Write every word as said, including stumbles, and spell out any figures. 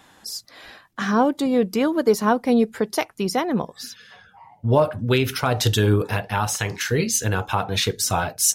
How do you deal with this? How can you protect these animals? What we've tried to do at our sanctuaries and our partnership sites